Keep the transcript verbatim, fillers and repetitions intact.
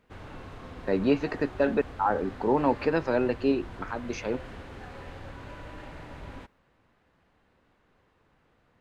فجه فكره التربيه على الكورونا وكده، فقال لك ايه، محدش هينفع.